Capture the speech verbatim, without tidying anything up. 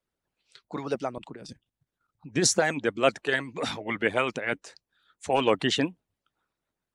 This time, the blood camp will be held at four locations.